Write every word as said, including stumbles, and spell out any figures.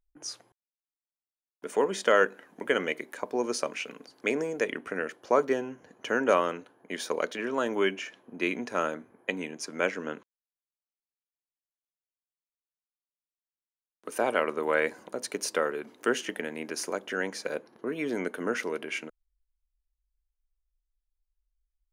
Before we start, we're going to make a couple of assumptions, mainly that your printer is plugged in, turned on, you've selected your language, date and time, and units of measurement. With that out of the way, let's get started. First, you're going to need to select your ink set. We're using the commercial edition.